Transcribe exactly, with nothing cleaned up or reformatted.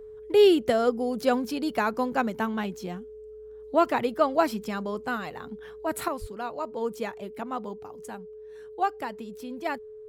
你得牛种子，你甲我讲敢会当卖食？我甲你讲，我是真无胆的人，我臭死了，我无食会感觉无保障。我家己真正